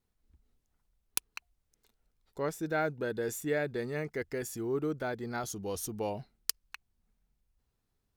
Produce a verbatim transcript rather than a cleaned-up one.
Kɔsiɖa gbe ɖe sia ɖe nye ŋkeke si woɖo da ɖi na subɔsubɔ.